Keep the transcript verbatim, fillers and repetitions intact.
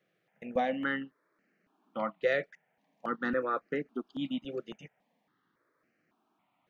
environment dot gate और मैंने वहाँ पे जो की दी थी वो दी थी